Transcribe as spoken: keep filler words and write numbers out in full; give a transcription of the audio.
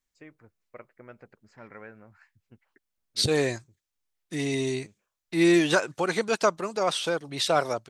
Sí, pues prácticamente aterriza al revés, ¿no? Creo Sí. que Y, y ya, por ejemplo, esta pregunta va a ser bizarra,